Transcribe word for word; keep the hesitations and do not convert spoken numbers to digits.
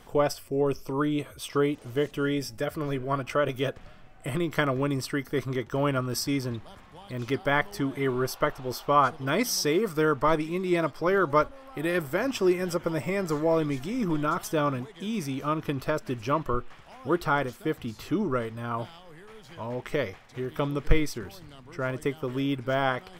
quest for three straight victories. Definitely want to try to get any kind of winning streak they can get going on this season and get back to a respectable spot. Nice save there by the Indiana player, but it eventually ends up in the hands of Wally McGee, who knocks down an easy uncontested jumper. We're tied at fifty-two right now. Okay, here come the Pacers, trying to take the lead back.